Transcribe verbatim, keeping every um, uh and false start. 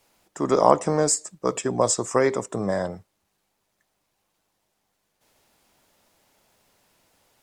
To the alchemist, but he was afraid of the man.